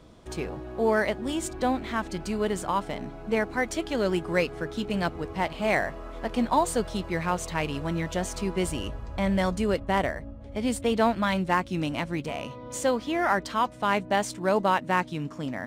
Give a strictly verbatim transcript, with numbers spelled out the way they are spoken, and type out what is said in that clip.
to, or at least don't have to do it as often. They're particularly great for keeping up with pet hair, but can also keep your house tidy when you're just too busy, and they'll do it better. It is they don't mind vacuuming every day. So here are top five best robot vacuum cleaner.